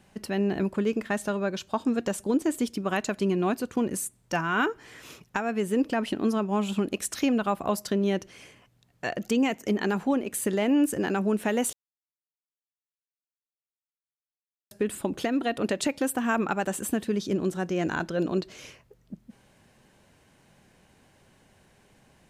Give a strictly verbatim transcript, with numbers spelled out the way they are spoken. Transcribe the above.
wenn im Kollegenkreis darüber gesprochen wird, dass grundsätzlich die Bereitschaft, Dinge neu zu tun, ist da. Aber wir sind, glaube ich, in unserer Branche schon extrem darauf austrainiert, Dinge in einer hohen Exzellenz, in einer hohen Verlässlichkeit, das Bild vom Klemmbrett und der Checkliste haben, aber das ist natürlich in unserer D N A drin. Und